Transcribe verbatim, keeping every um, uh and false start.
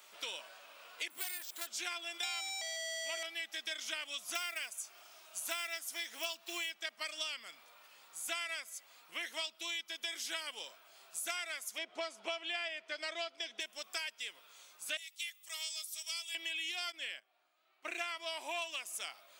І перешкоджали нам боронити державу. Зараз, зараз ви гвалтуєте парламент. Зараз ви гвалтуєте державу. Зараз ви позбавляєте народних депутатів, за яких проголосували мільйони, право голосу.